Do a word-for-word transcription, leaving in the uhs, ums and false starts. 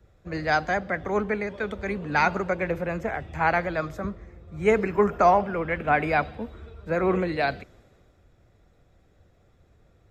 मिल जाता है। पेट्रोल पे लेते हो तो करीब लाख रुपए का डिफरेंस है, अट्ठारह का लमसम। ये बिल्कुल टॉप लोडेड गाड़ी आपको ज़रूर मिल जाती है।